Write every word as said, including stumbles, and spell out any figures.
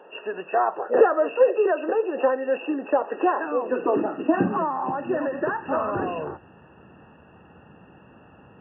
She did the chopper. Yeah, but she, she doesn't make it the time. You just see me chop the cat. No, just don't chop the cat. Oh, I can't make that promise.